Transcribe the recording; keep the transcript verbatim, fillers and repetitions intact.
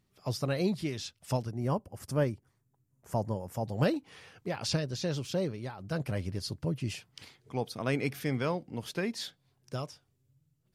Als er een eentje is, valt het niet op. Of twee, valt nog, valt nog mee. Ja, zijn er zes of zeven, ja, dan krijg je dit soort potjes. Klopt. Alleen ik vind wel nog steeds... Dat?